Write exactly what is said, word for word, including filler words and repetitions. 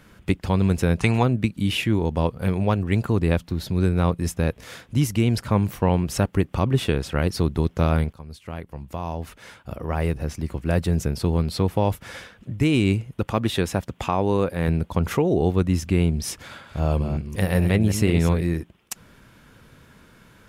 big tournaments. And I think one big issue about, and one wrinkle they have to smoothen out is that these games come from separate publishers, right? So Dota and Counter-Strike from Valve, uh, Riot has League of Legends, and so on and so forth. They, the publishers, have the power and control over these games. Um, um, and, and many say, you know, it,